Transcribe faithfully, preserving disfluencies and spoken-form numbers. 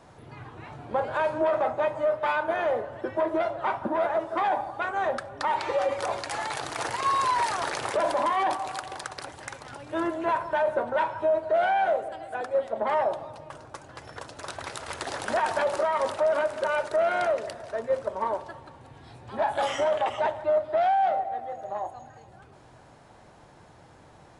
mình ai mua bằng cách như ban đấy thì mua dương ấp thua em không ban đấy ấp thua em không cầm ho cứ nặng đây sầm lắc chơi tê đây như cầm ho nặng đây rau phơi hơn ra tê đây như cầm ho nặng đây mua bằng cách chơi tê đây như cầm ho